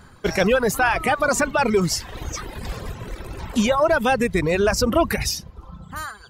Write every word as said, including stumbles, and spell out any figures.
El camión está acá para salvarlos. Y ahora va a detener las rocas.